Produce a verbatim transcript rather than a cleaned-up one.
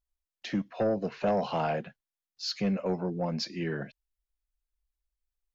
To pull the fell hide, skin over one's ear.